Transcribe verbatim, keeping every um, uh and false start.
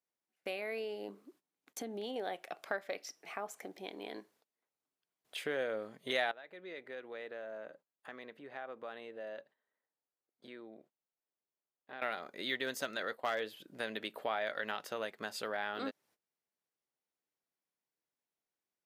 very, to me, like a perfect house companion. True. Yeah, that could be a good way to, I mean, if you have a bunny that you, I don't know, you're doing something that requires them to be quiet or not to like mess around. Mm-hmm.